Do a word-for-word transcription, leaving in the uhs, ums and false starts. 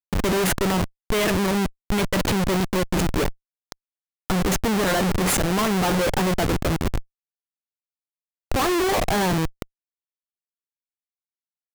preferiscono per non metterci un po' di positività, anche spingere la riflessione, ma in base all'età del tempo. Quando ehm,